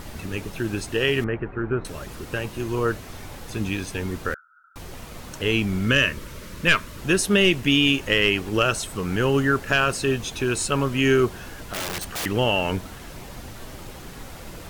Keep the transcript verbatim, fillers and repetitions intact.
to make it through this day, to make it through this life. We thank you, Lord. It's in Jesus' name we pray. Amen. Now, this may be a less familiar passage to some of you. Uh, it's pretty long.